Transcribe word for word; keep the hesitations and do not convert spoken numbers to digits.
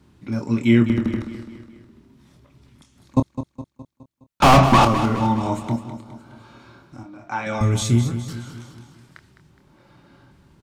little ear pop monitor on off button and an I R receiver.